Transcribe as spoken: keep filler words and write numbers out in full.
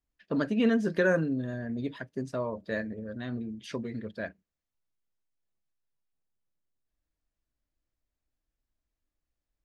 طب ما تيجي ننزل كده ن- نجيب حاجتين سوا وبتاع، يعني نعمل شوبينج وبتاع.